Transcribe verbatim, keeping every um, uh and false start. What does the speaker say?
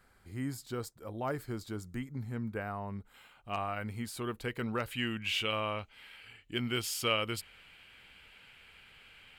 He's just, life has just beaten him down, uh, and he's sort of taken refuge uh, in this uh, this.